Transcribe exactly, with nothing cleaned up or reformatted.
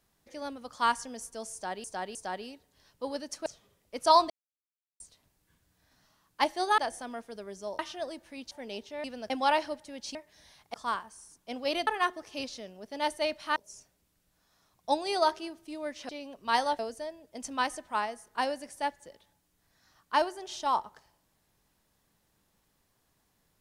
The curriculum of a classroom is still studied, studied, studied, but with a twist. It's all mixed. I feel that that summer for the results. I passionately preached for nature, even the, and what I hope to achieve in class, and waited for an application with an essay pass. Only a lucky few were choosing, my luck chosen, and to my surprise, I was accepted. I was in shock.